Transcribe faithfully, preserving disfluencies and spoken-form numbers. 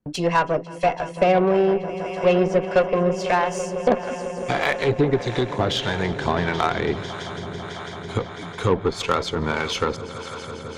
Do you have like fa- family ways of coping with stress? I, I think it's a good question. I think Colleen and I co- cope with stress or manage stress